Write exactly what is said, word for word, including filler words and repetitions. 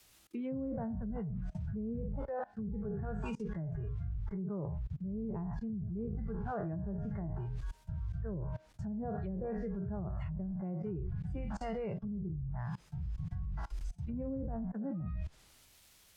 비행의 방송은 매일 새벽 두 시부터 세 시까지, 그리고 매일 아침 네 시부터 여섯 시까지, 또 저녁 여덟 시부터 자정까지 세 차례 보내드립니다. 비행의 방송은